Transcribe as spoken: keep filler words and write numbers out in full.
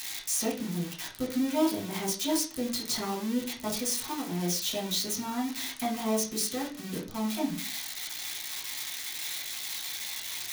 Certainly, but Noureddin has just been to tell me that his father has changed his mind and has bestowed me upon him.